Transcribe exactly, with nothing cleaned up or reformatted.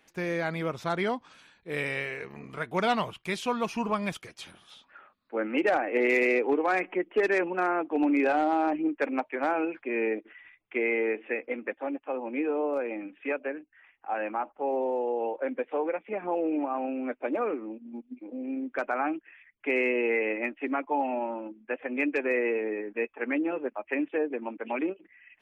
este aniversario. Eh, recuérdanos, ¿qué son los Urban Sketchers? Pues mira, eh, Urban Sketchers es una comunidad internacional que, que se empezó en Estados Unidos, en Seattle. Además, por, empezó gracias a un, a un español, un, un catalán, que encima con descendiente de, de extremeños, de pacenses, de Montemolín,